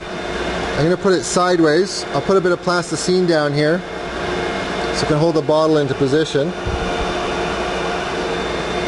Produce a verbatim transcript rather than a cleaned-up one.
I'm going to put it sideways. I'll put a bit of plasticine down here so it can hold the bottle into position.